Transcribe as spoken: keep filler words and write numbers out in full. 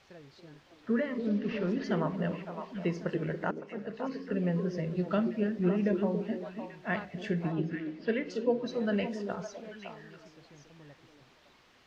Today I am going to show you some of them, this particular task, but the process remains the same. You come here, you read about them, and it should be easy. So let's focus on the next task.